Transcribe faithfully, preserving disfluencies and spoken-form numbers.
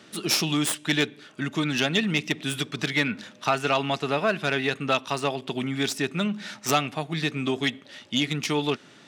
үш жыл өсіп келеді. Үлкені Жанел мектепті үздік бітірген. Қазір Алматыдағы Әл-Фараби атындағы Қазақ ұлттық университетінің заң факультетінде оқиды. Екінші ұлы